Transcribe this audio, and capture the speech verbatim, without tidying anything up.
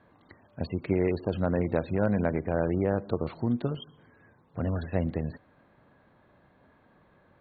Así que esta es una meditación en la que cada día, todos juntos, ponemos esa intención.